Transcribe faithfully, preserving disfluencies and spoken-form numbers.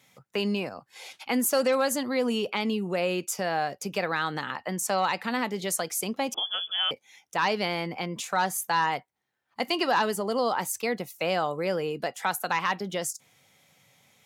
They knew. And so there wasn't really any way to to get around that. And so I kind of had to just like sink my teeth, dive in and trust that. I think it, I was a little I scared to fail, really, but trust that I had to just